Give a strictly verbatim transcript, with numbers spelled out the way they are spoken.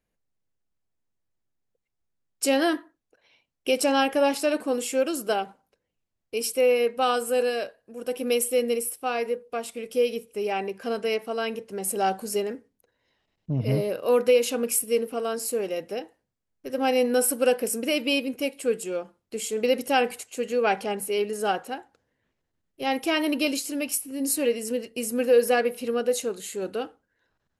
Canım, geçen arkadaşlarla konuşuyoruz da işte bazıları buradaki mesleğinden istifa edip başka ülkeye gitti. Yani Kanada'ya falan gitti mesela kuzenim. Hı hı. Ee, orada yaşamak istediğini falan söyledi. Dedim hani nasıl bırakırsın? Bir de bir evin tek çocuğu düşün. Bir de bir tane küçük çocuğu var, kendisi evli zaten. Yani kendini geliştirmek istediğini söyledi. İzmir, İzmir'de özel bir firmada çalışıyordu.